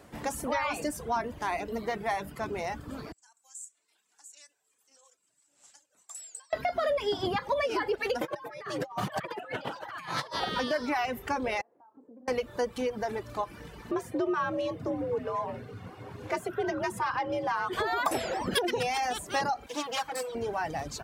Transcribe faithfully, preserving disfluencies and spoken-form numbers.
Kasi there was just one time, nagda-drive kami. Tapos, as in, load. Bakit ka parang naiiyak? Oh my God, yung pwede ka nagda-drive kami. Tapos, binaliktad ko yung damit ko. Mas dumami yung tumulong. Kasi pinagnasaan nila ako. Yes, pero hindi ako naniniwala siya.